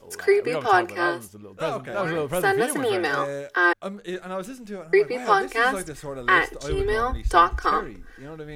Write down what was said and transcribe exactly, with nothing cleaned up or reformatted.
It's creepy podcast. That. That okay. that was a little Send us an email uh, at um, and I was listening to it, creepypodcast like, wow, like at gmail dot com. You know what I mean?